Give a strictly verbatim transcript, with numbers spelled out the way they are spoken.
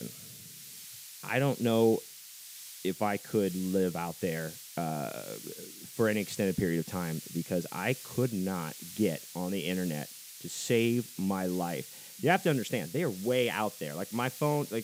I don't know if I could live out there uh, for any extended period of time, because I could not get on the internet to save my life. You have to understand, they are way out there. Like my phone, like